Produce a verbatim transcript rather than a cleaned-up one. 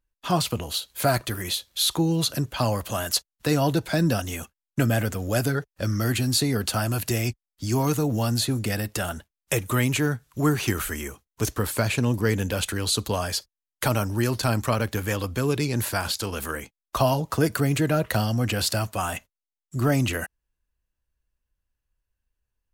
Hospitals, factories, schools, and power plants, they all depend on you. No matter the weather, emergency, or time of day, you're the ones who get it done. At Grainger, we're here for you with professional-grade industrial supplies. Count on real-time product availability and fast delivery. Call, click Grainger dot com, or just stop by. Grainger.